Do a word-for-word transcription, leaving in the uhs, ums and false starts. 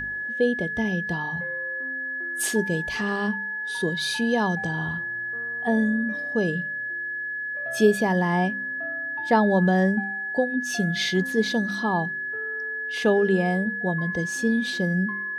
微的带到，赐给他所需要的恩惠。接下来，让我们恭请十字圣号，收敛我们的心神，